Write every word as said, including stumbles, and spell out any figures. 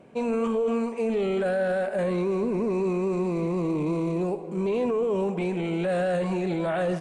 إنهم إلا أن يؤمنوا بالله العزيز